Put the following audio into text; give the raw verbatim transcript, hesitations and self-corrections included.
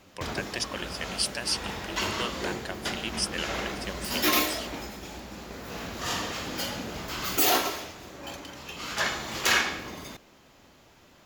Importantes coleccionistas, incluyendo Duncan Phillips de la colección Phillips.